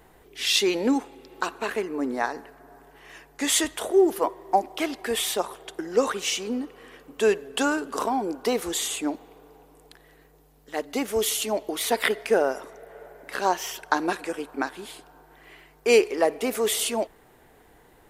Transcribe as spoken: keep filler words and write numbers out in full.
chez nous, à Paray-le-Monial, que se trouve en quelque sorte l'origine de deux grandes dévotions, la dévotion au Sacré-Cœur grâce à Marguerite Marie et la dévotion